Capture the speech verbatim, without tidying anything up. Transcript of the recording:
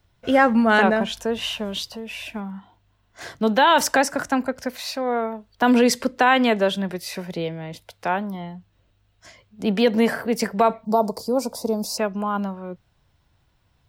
И обмана. Так, а что еще? Что еще? Ну да, в сказках там как-то все. Там же испытания должны быть все время. Испытания. И бедных этих баб- бабок-ежек все время все обманывают.